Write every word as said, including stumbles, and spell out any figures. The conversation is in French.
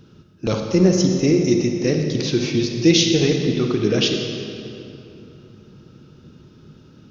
Leur ténacité était telle qu'ils se fussent déchirés plutôt que de lâcher.